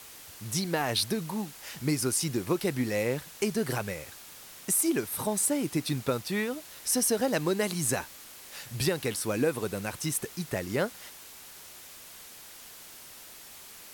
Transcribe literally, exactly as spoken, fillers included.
d'images, de goût, mais aussi de vocabulaire et de grammaire. Si le français était une peinture, ce serait la Mona Lisa. Bien qu'elle soit l'œuvre d'un artiste italien,